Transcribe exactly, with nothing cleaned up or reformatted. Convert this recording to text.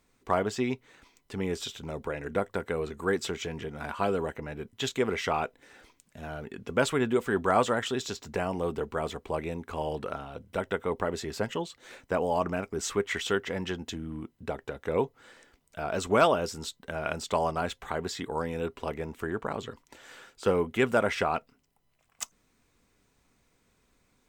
privacy, to me, it's just a no-brainer. DuckDuckGo is a great search engine, and I highly recommend it. Just give it a shot. Uh, the best way to do it for your browser, actually, is just to download their browser plugin called uh, DuckDuckGo Privacy Essentials. That will automatically switch your search engine to DuckDuckGo, uh, as well as ins- uh, install a nice privacy-oriented plugin for your browser. So give that a shot.